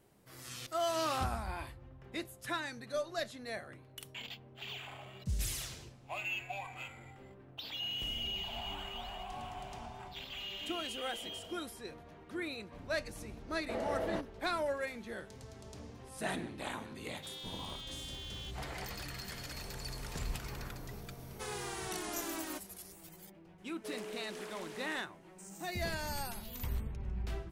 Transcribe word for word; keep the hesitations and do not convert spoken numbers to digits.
Ah! It's time to go legendary! Mighty Morphin! Toys R Us exclusive! Green Legacy Mighty Morphin Power Ranger! Send down the Xbox! You tin cans are going down! Hiya!